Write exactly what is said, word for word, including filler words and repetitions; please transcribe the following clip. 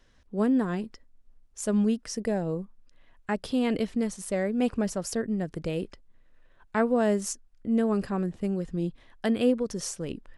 One night, some weeks ago, I can, if necessary, make myself certain of the date, I was, no uncommon thing with me, unable to sleep,